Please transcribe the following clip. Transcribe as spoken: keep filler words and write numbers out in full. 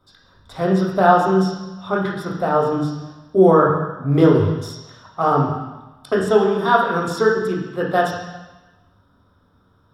Tens of thousands, hundreds of thousands, or millions. Um, and so when you have an uncertainty that that's